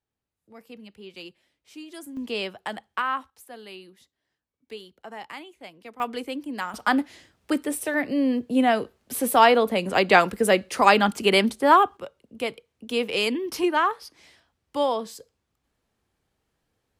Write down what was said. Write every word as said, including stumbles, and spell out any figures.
we're keeping it P G, she doesn't give an absolute beep about anything. You're probably thinking that. And with the certain, you know, societal things, I don't, because I try not to get into that, but get give in to that. But